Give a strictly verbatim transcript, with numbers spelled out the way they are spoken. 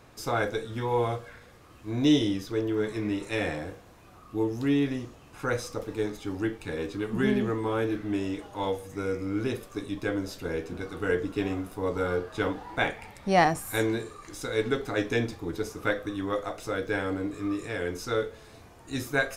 Side that your knees, when you were in the air, were really pressed up against your rib cage, and it really mm. reminded me of the lift that you demonstrated at the very beginning for the jump back. Yes. And so it looked identical, just the fact that you were upside down and in the air. And so is that